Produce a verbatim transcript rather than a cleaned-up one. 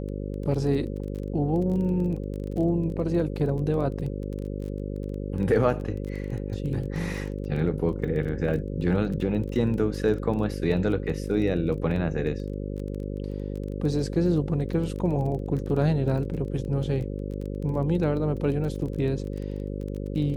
Parce, hubo un, un parcial que era un debate. ¿Un debate? Sí. Yo no lo puedo creer, o sea, yo no, yo no entiendo usted cómo estudiando lo que estudia lo ponen a hacer eso. Pues es que se supone que eso es como cultura general, pero pues no sé. A mí la verdad me parece una estupidez. Y